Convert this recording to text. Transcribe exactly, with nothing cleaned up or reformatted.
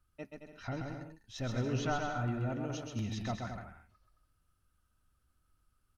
Hank se rehúsa a ayudarlos y escapa.